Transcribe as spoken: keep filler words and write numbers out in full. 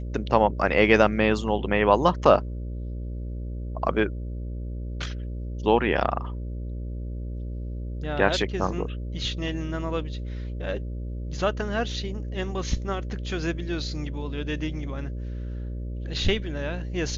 gittim, tamam hani Ege'den mezun oldum, eyvallah da abi zor ya. Ya Gerçekten herkesin zor. işini elinden alabilecek. Ya zaten her şeyin en basitini artık çözebiliyorsun gibi oluyor, dediğin gibi hani şey bile ya, ya